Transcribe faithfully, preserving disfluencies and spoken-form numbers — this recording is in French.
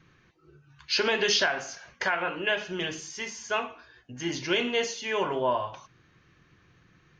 Chemin de Chals, quarante-neuf mille six cent dix Druigné-sur-Loire